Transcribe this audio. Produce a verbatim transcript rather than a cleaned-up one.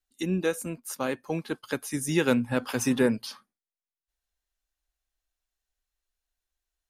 Indessen zwei Punkte präzisieren, Herr Präsident.